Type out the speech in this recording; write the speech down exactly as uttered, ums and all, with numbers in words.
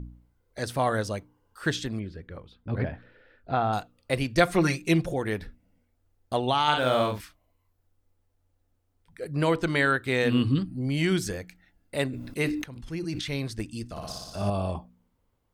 as far as like Christian music goes. Okay. Right? Uh, and he definitely imported a lot of North American mm-hmm. music, and it completely changed the ethos. Oh.